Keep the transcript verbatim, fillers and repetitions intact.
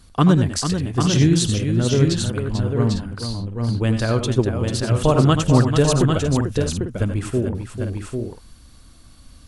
On the next day, the Jews made another attack on the Romans, went out to the walls, and fought a much more desperate battle than before.